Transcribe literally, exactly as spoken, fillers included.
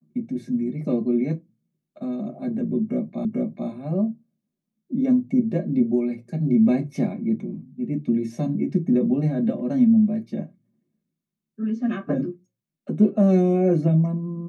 itu sendiri kalau aku lihat uh, ada beberapa beberapa hal yang tidak dibolehkan dibaca gitu. Jadi tulisan itu tidak boleh ada orang yang membaca. Tulisan apa Dan tuh? itu uh, zaman